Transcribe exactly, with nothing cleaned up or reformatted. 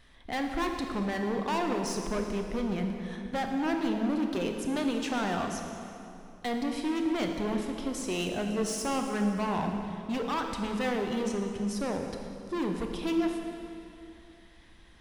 And practical men will always support the opinion that money mitigates many trials. And if you admit the efficacy of this sovereign balm, you ought to be very easily consoled. You, the king of...